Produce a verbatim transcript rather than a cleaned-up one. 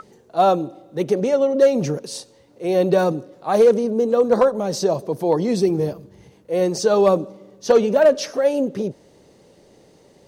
Um, they can be a little dangerous. And um, I have even been known to hurt myself before using them. And so, um, so you got to train people.